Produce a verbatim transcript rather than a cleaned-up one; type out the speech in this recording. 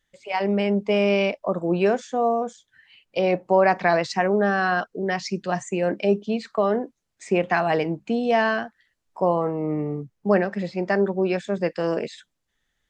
especialmente orgullosos eh, por atravesar una, una situación X con cierta valentía, con, bueno, que se sientan orgullosos de todo eso.